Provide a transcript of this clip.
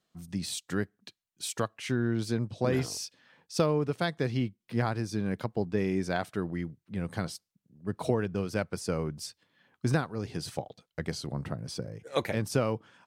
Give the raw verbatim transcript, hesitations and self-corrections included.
the strict structures in place. No. So the fact that he got his in a couple days after we, you know, kind of recorded those episodes was not really his fault, I guess is what I'm trying to say. Okay. And so